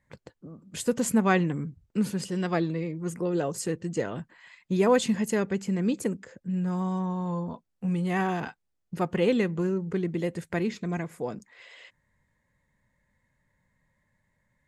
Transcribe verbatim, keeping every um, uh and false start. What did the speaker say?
что-то с Навальным. Ну, в смысле, Навальный возглавлял все это дело. И я очень хотела пойти на митинг, но у меня в апреле был, были билеты в Париж на марафон.